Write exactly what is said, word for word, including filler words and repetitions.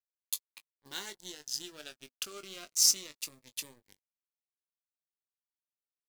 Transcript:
Maji ya ziwa la Victoria si ya chumvi chumvi.